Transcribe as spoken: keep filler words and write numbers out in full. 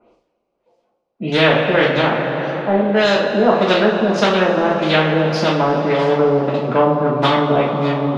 Yeah, fair enough. And, uh, yeah, for the listeners, some of them might be younger and some might be older and gone through mom like me.